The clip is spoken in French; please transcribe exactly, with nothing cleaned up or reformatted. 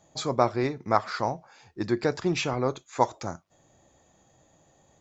François Barré, marchand, et de Catherine Charlotte Fortin.